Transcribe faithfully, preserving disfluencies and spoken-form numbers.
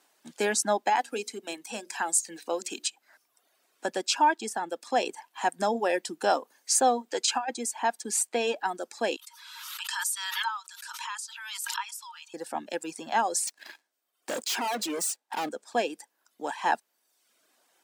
There's no battery to maintain constant voltage. But the charges on the plate have nowhere to go, so the charges have to stay on the plate. Because now the capacitor is isolated from everything else, the charges on the plate will have